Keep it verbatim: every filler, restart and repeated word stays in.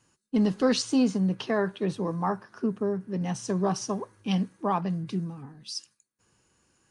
In the first season, the characters were Mark Cooper, Vanessa Russell, and Robin Dumars.